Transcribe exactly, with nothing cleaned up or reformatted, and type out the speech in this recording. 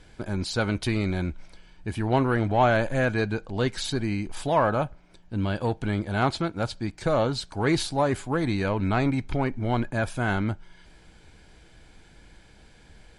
and seventeen. And if you're wondering why I added Lake City, Florida in my opening announcement, that's because Grace Life Radio, ninety point one F M,